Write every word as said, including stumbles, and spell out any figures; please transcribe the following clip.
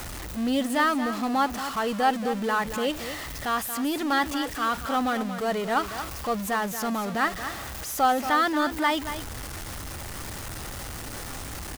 मिर्जा मुहम्मद हैदर दुब्लाटले काश्मीरमाथि आक्रमण गरेर कब्जा जमाउँदा सल्तनतलाई